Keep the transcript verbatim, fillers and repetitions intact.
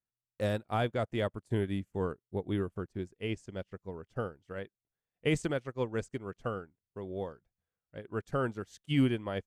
And I've got the opportunity for what we refer to as asymmetrical returns, right? Asymmetrical risk and return reward, right? Returns are skewed in my